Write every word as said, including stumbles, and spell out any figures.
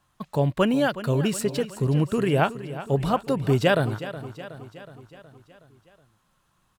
ᱠᱳᱢᱯᱟᱱᱤᱭᱟᱜ ᱠᱟᱹᱣᱰᱤ ᱥᱮᱪᱮᱫ ᱠᱩᱨᱩᱢᱩᱴᱩ ᱨᱮᱭᱟᱜ ᱚᱵᱷᱟᱵᱽ ᱫᱚ ᱵᱮᱡᱟᱨ ᱟᱱᱟᱜ ᱾